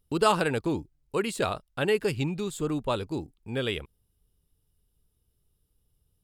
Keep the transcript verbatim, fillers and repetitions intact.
ఉదాహరణకు, ఒడిశా అనేక హిందూ స్వరూపాలకు నిలయం.